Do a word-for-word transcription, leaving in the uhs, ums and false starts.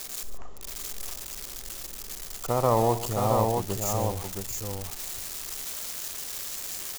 караоке Алла Пугачева.